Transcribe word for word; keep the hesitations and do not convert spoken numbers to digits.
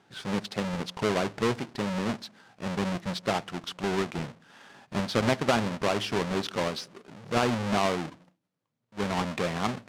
This next ten minutes call a perfect ten minutes, and then we can start to explore again. And so McAvaney and Brayshaw and these guys, they know when I'm down